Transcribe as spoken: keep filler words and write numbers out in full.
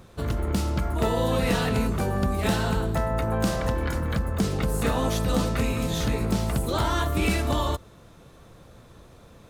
Все, что дышит, славь Его.